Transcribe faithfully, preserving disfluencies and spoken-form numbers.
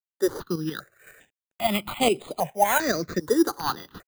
this school year. And it takes a while to do the audits.